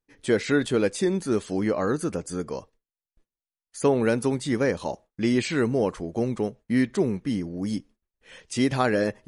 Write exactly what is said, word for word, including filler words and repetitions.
却失去了亲自抚育儿子的资格。宋仁宗继位后，李氏默处宫中，与重婢无异，其他人